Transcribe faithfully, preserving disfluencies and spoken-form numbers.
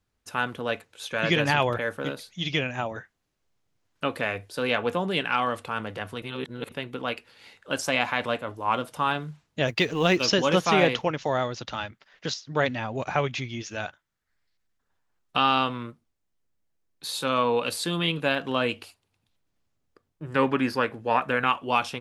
time to like strategize you get an and hour. prepare for this? You, you get an hour. Okay, so yeah, with only an hour of time, I definitely can do anything. But like, let's say I had like a lot of time. Yeah, get, like, so let's say I... you had twenty-four hours of time. Just right now, what, how would you use that? Um, so assuming that like nobody's like wa- they're not watching